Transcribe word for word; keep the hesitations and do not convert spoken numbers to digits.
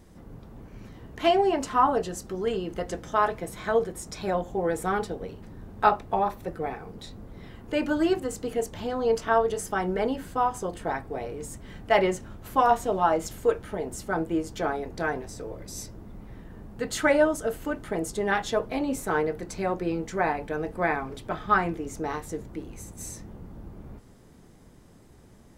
Paleontologists believe that Diplodocus held its tail horizontally, up off the ground. They believe this because paleontologists find many fossil trackways, that is, fossilized footprints from these giant dinosaurs. The trails of footprints do not show any sign of the tail being dragged on the ground behind these massive beasts.